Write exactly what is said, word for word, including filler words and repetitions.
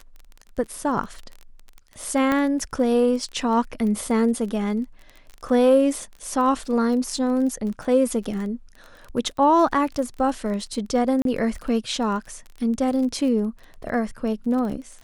but soft. Sands, clays, chalk, and sands again, clays, soft limestones, and clays again, which all act as buffers to deaden the earthquake shocks and deaden, too, the earthquake noise.